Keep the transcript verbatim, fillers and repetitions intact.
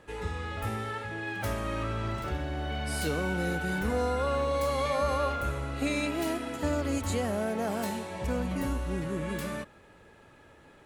それでも言えたりじゃないという